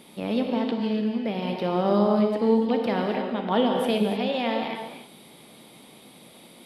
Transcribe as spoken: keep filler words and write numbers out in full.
Dạ giống ba tôi ghê luôn bà, trời ơi thương quá trời quá đất, mà mỗi lần xem rồi thấy